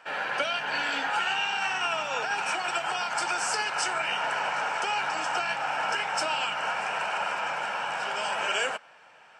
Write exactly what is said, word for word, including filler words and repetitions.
Burton! Oh! That's one of the marks of the century! Burton's back big time!